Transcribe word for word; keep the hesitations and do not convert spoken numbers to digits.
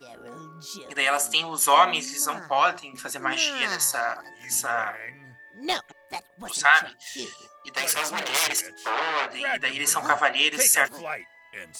E daí elas têm os homens, eles não podem fazer magia nessa... nessa sabe? E daí são as mulheres que podem, e daí eles são cavaleiros, certo?